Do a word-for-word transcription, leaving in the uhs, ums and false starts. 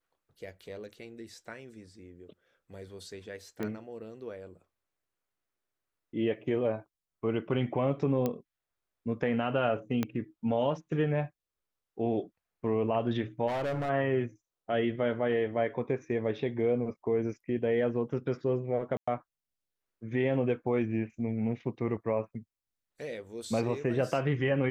que é aquela que ainda está invisível, mas você já está sim. namorando ela. E aquilo é, por, por enquanto não, não tem nada assim que mostre, né? O, pro lado de fora, mas aí vai, vai, vai acontecer, vai chegando as coisas que daí as outras pessoas vão acabar vendo depois disso, num, num futuro próximo. É, Mas você você vai. já tá vivendo